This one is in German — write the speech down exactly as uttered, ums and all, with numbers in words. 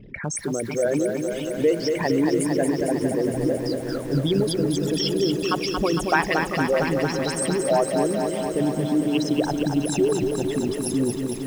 Customer Journey, welche Kanäle sind damit dran und wie muss man diese verschiedenen Touchpoints bei einer Conversion zuordnen, damit man die richtige Attribution natürlich